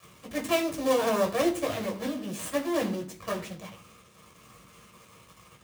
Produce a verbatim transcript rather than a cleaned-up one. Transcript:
Pretend tomorrow I'll go to and it will be several meat quota day.